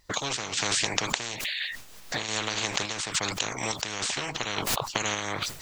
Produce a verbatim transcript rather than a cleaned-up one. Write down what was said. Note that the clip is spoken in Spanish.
cosa. O sea, siento que eh, a la gente le hace falta motivación para, para